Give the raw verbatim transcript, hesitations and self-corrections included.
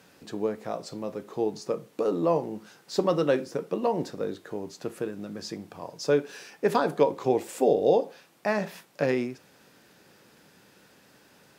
to work out some other chords that belong, some other notes that belong to those chords to fill in the missing part. So if I've got chord four, F, A,